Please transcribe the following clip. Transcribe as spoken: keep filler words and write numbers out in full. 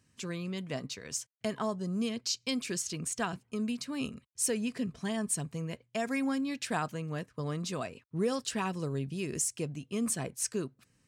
dream adventures, and all the niche, interesting stuff in between, so you can plan something that everyone you're traveling with will enjoy. Real traveler reviews give the inside scoop